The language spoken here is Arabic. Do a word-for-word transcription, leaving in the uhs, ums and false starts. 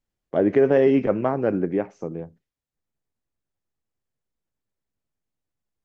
بعد كده بقى ايه جمعنا اللي بيحصل يعني.